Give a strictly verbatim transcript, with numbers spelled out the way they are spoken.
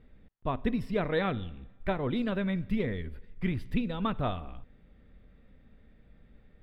Patricia Real, Carolina de Mentiev, Cristina Mata.